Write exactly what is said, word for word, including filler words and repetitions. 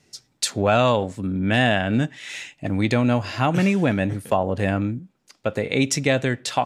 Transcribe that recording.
twelve men, and we don't know how many women who followed him, but they ate together, talked